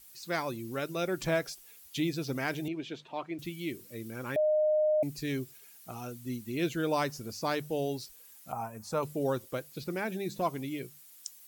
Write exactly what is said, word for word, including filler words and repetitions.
value, red letter text, Jesus, imagine he was just talking to you. Amen. I'm talking to uh, the, the Israelites, the disciples, uh, and so forth. But just imagine he's talking to you.